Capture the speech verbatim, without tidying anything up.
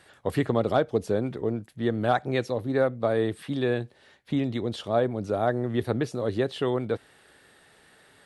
auf vier Komma drei Prozent. Und wir merken jetzt auch wieder bei viele, vielen, die uns schreiben und sagen, wir vermissen euch jetzt schon.